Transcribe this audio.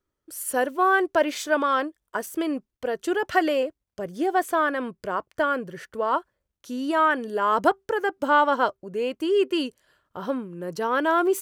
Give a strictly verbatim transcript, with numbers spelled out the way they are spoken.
सर्वान् परिश्रमान् अस्मिन् प्रचुरफले पर्यवसानं प्राप्तान् दृष्ट्वा कियान् लाभप्रदभावः उदेति इति अहं न जानामि स्म।